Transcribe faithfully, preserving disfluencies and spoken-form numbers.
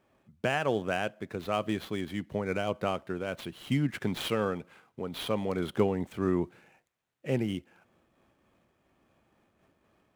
battle that? Because obviously, as you pointed out, Doctor, that's a huge concern when someone is going through any